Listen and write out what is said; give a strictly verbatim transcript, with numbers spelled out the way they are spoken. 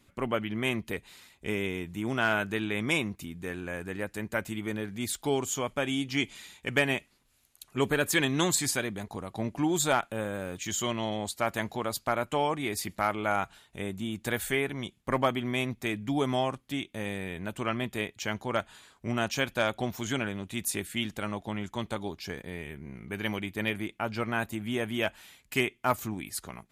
probabilmente eh, di una delle menti del, degli attentati di venerdì scorso a Parigi. Ebbene, l'operazione non si sarebbe ancora conclusa, eh, ci sono state ancora sparatorie, si parla eh, di tre fermi, probabilmente due morti, eh, naturalmente c'è ancora una certa confusione, le notizie filtrano con il contagocce, eh, vedremo di tenervi aggiornati via via che affluiscono.